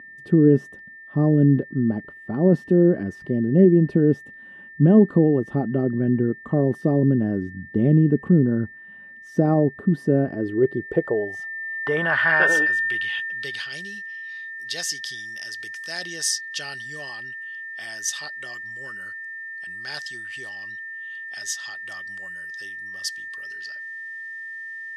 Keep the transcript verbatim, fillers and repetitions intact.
tourist, Holland McAllister as Scandinavian tourist, Mel Cole as hot dog vendor, Carl Solomon as Danny the crooner, Sal Cusa as Ricky Pickles, Dana Haas as Big Big Heine, Jesse Keene as Big Thaddeus, John Huon as Hot Dog Mourner, and Matthew Huon as Hot Dog Mourner. They must be brothers.